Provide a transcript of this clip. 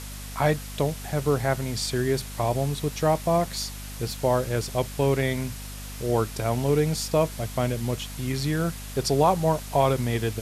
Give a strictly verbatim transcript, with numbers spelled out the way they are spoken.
I don't ever have any serious problems with Dropbox as far as uploading or downloading stuff. I find it much easier. It's a lot more automated